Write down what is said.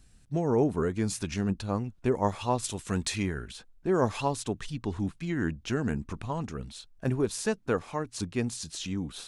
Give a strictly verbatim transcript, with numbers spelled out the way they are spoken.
Moreover, against the German tongue, there are hostile frontiers. There are hostile people who fear German preponderance and who have set their hearts against its use.